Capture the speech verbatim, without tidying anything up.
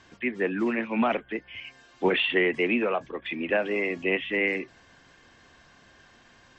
a partir del lunes o martes, pues eh, debido a la proximidad de, de ese